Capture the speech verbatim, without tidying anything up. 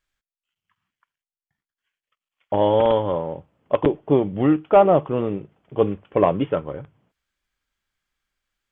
어, 아, 그, 그, 물가나 그런 건 별로 안 비싼가요?